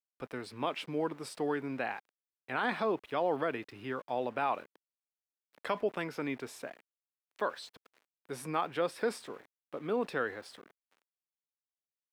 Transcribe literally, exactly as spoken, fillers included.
but there's much more to the story than that, and I hope y'all are ready to hear all about it. A couple things I need to say. First, this is not just history, but military history.